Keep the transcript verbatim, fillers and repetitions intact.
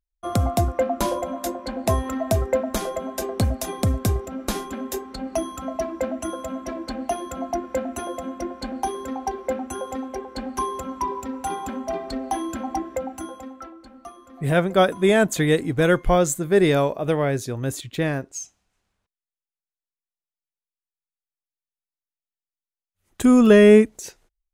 If you haven't got the answer yet, you better pause the video, otherwise you'll miss your chance. Too late!